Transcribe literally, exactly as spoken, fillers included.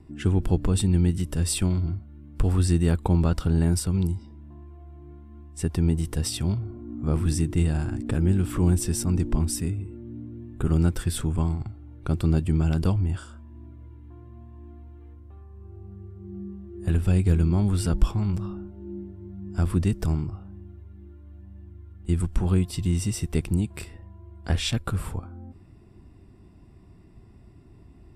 je vous propose une méditation pour vous aider à combattre l'insomnie. Cette méditation va vous aider à calmer le flot incessant des pensées que l'on a très souvent quand on a du mal à dormir. Elle va également vous apprendre à vous détendre et vous pourrez utiliser ces techniques à chaque fois.